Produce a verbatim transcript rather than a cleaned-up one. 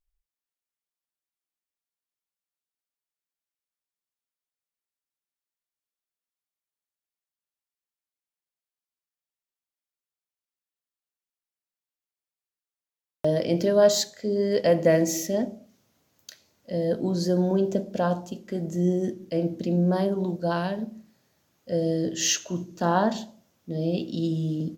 Então eu acho que a dança uh, usa muita prática de, em primeiro lugar, uh, escutar, não é? e,